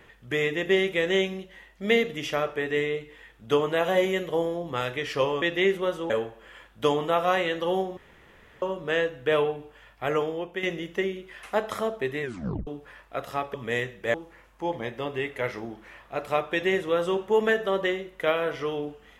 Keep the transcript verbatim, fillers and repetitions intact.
Bede beginning, mes petits chapédés, donnerai un dron, ma guéchot, et des oiseaux, donnerai un dron, met béo, allons au pénité, attraper des oiseaux, attraper, mettre béo, pour mettre dans des cajots, attraper des oiseaux pour mettre dans des cajots.